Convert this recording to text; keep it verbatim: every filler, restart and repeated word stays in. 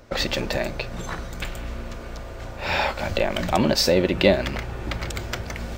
Oxygen tank. God damn it. I'm gonna save it again.